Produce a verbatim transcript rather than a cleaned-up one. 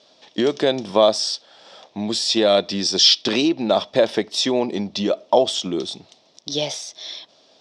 Irgendwas muss ja dieses Streben nach Perfektion in dir auslösen. Yes.